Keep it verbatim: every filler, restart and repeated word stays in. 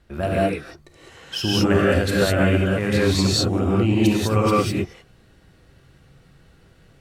Välit. Suurlähettiläs Helsingissa puhuu niistä prosti.